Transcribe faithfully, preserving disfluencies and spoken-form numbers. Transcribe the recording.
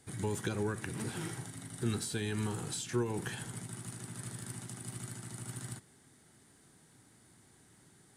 both got to work at the, in the same uh, stroke.